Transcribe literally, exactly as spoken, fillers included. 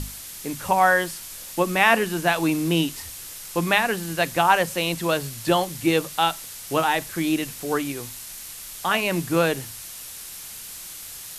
in cars. What matters is that we meet. What matters is that God is saying to us, don't give up what I've created for you. I am good.